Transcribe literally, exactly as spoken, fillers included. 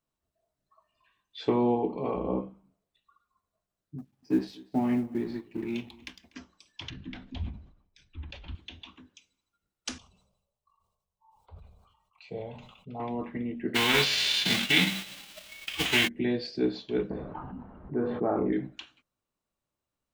So uh, this point basically okay. Now what we need to do is simply replace this with this value.